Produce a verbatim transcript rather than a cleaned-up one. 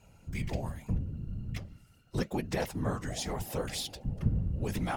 Be boring. Liquid Death murders your thirst with mouth.